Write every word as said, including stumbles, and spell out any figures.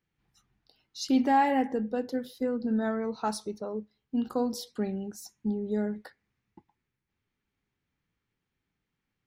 She died at the Butterfield Memorial Hospital in Cold Springs, New York.